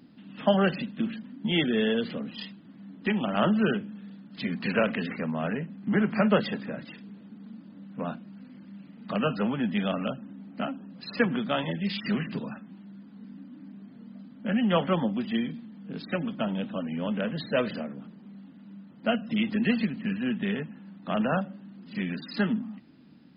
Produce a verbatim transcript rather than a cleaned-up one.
성으로시 니베 소리시 띵만한지 지금 대답게 그 말이 매일 판단해야지 봐 가다 전문이 네가나 다 sem그 강에디 쉬울도 와 아니 녀도 뭐지 sem그 강에 더는 용다를 서비스하러 다 뒤든지 지금 주주대 가다 지금 심